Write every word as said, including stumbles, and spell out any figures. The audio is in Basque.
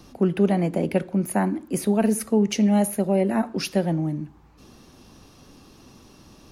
kulturan eta ikerkuntzan izugarrizko hutsunea zegoela uste genuen.